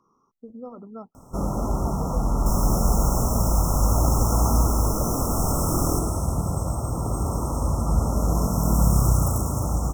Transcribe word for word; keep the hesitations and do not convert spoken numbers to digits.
Đúng rồi, đúng rồi.